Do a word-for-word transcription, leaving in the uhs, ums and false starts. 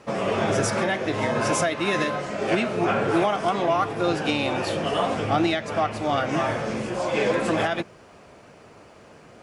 It's connected here. It's this idea that we we want to unlock those games on the Xbox One from having